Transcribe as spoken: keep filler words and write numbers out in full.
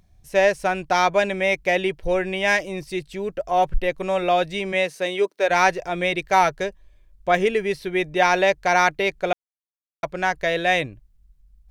सए सन्ताबनमे California institute of टेक्नोलॉजीमे संयुक्त राज्य अमेरिकाक पहिल विश्वविद्यालय कराटे क्लबक स्थापना कयलनि।